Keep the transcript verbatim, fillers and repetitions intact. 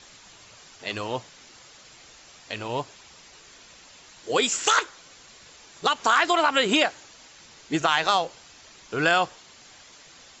ไอ้หนูไอ้หนูโอ้ยสัตว์รับสายโทรศัพท์เลยเฮียมีสายเข้าเร็วๆ